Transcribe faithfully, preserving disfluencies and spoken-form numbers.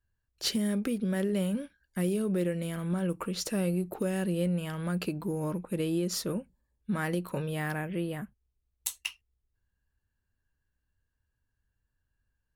Ceng abic maleng aye obedo nino ma lukristayo gikwero iye nino ma kiguro kwede Yecu malo i kom yat ariya.